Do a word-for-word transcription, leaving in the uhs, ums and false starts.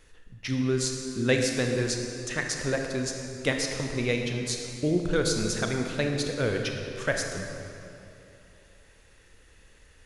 Jewelers, lace vendors, tax collectors, gas company agents, all persons having claims to urge, pressed them.